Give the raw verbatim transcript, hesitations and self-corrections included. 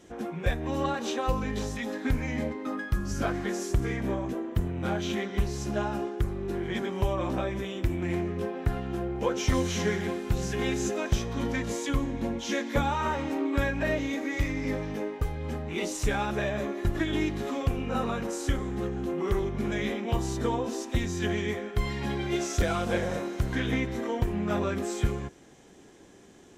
Не плач, а лиш зітхни, захистимо наші міста від ворога війни. Почувши звісточку ти цю, чекай мене і вір, і сяде в клітку на ланцюг брудний московський звір, і сяде в клітку на ланцюг.